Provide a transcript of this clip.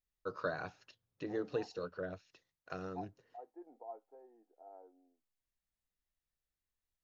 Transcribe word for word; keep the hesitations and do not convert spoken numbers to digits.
StarCraft. Did you ever play StarCraft? Um, I didn't, but I played um,